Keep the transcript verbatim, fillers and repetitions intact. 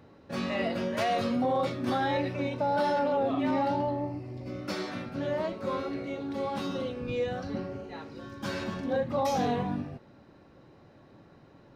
hẹn em một mai khi ta ở nhau, để con tim muôn tình nghĩa nơi có em.